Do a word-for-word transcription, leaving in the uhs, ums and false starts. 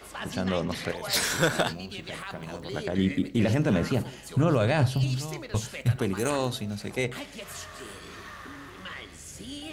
escuchando, no sé, música, caminando por la calle, y, y la gente me decía, no lo hagas, no, es peligroso y no sé qué.